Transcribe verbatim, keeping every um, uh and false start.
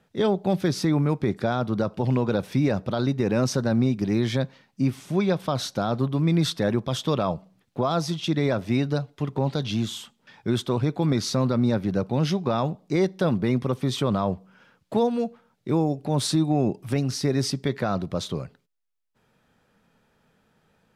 Eu confessei o meu pecado da pornografia para a liderança da minha igreja e fui afastado do ministério pastoral. Quase tirei a vida por conta disso. Eu estou recomeçando a minha vida conjugal e também profissional. Como eu consigo vencer esse pecado, pastor?